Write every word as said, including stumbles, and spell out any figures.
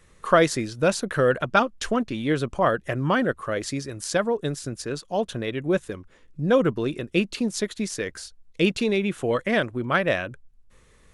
Crises thus occurred about twenty years apart, and minor crises in several instances alternated with them, notably in eighteen sixty-six, eighteen eighty-four, and, we might add,